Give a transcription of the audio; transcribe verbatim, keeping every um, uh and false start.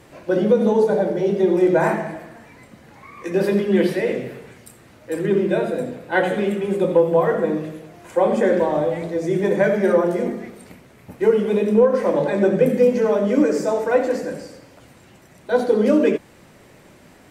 But even those that have made their way back, it doesn't mean you're safe. It really doesn't. Actually, it means the bombardment from Shaitan is even heavier on you. You're even in more trouble. And the big danger on you is self-righteousness. That's the real big